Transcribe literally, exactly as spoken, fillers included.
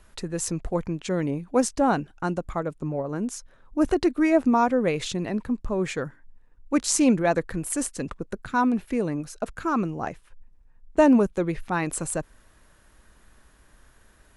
to this important journey was done on the part of the Morlands with a degree of moderation and composure, which seemed rather consistent with the common feelings of common life than with the refined susceptibility